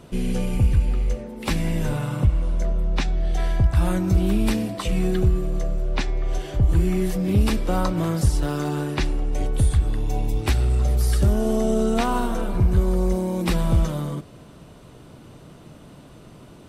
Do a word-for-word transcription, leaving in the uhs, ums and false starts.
Yeah, I need you with me by my side. It's all, it's all I know now.